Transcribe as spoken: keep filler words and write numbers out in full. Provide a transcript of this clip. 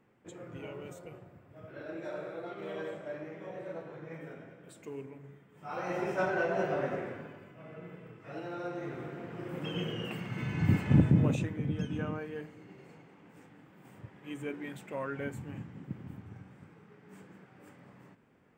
दिया हुआ इसका स्टोर रूम। वॉशिंग एरिया दिया हुआ है, गीज़र भी इंस्टॉल्ड है इसमें।